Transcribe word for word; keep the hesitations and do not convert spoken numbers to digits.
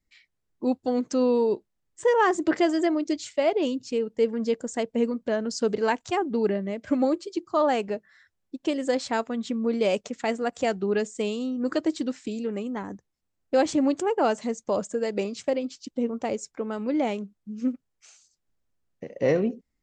O ponto, sei lá, assim, porque às vezes é muito diferente. Eu teve um dia que eu saí perguntando sobre laqueadura, né, para um monte de colega. E que eles achavam de mulher que faz laqueadura sem nunca ter tido filho nem nada. Eu achei muito legal as respostas, é bem diferente de perguntar isso para uma mulher, hein? É, eu